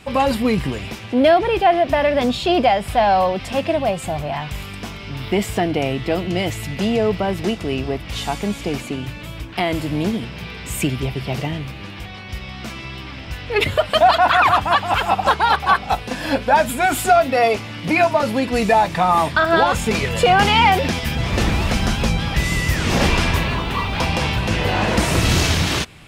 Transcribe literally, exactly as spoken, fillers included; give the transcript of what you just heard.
Buzz Weekly. Nobody does it better than she does, so take it away, Sylvia. This Sunday, don't miss V O Buzz Weekly with Chuck and Stacy. And me, Silvia Villagrán. That's this Sunday, V O Buzz Weekly dot com. Uh-huh. We'll see you there. Tune in.